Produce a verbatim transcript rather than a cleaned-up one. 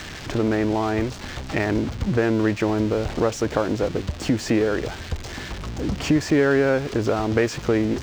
to the main line and then rejoin the rest of the cartons at the Q C area. The Q C area is um, basically